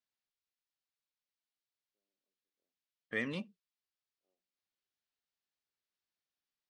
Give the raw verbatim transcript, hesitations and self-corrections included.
فاهم قصدك آه. فاهمني؟ آه.